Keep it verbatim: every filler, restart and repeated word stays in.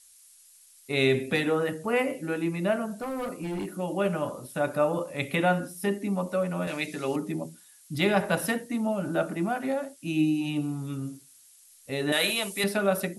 Eh, pero después lo eliminaron todo y dijo, bueno, se acabó, es que eran séptimo, octavo y noveno, viste, lo último. Llega hasta séptimo la primaria y mm, eh, de ahí empieza la secundaria.